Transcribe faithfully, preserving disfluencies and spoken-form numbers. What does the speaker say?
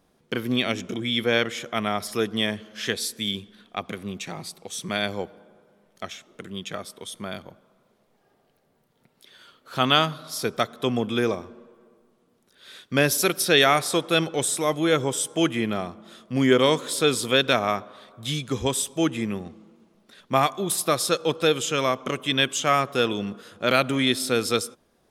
první až druhý verš a následně šestý a první část osmého. Až první část osmého. Chana se takto modlila. Mé srdce jásotem oslavuje Hospodina, můj roh se zvedá dík Hospodinu. Má ústa se otevřela proti nepřátelům, raduji se ze